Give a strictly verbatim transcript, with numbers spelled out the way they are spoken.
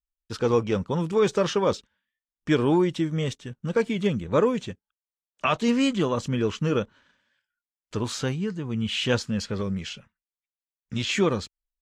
— сказал Генка. — Он вдвое старше вас. Пируете вместе. На какие деньги? Воруете? — А ты видел? — осмелел Шныра. — Трусоеды вы несчастные, — сказал Миша. — Еще раз